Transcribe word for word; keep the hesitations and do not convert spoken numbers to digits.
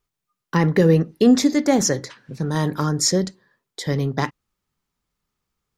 "I'm going into the desert," the man answered, turning back.